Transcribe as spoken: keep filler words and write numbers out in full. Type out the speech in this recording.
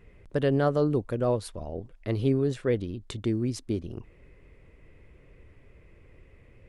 but another look at Oswald, and he was ready to do his bidding.